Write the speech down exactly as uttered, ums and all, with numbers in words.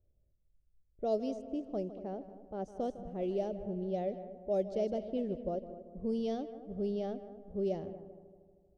প্ৰবিষ্টি সংখ্যা পাঁচত ভাৰিয়া ভূমিয়াৰ পৰ্যায়বাসীৰ ৰূপত ভূঞা ভূঞা ভূঞা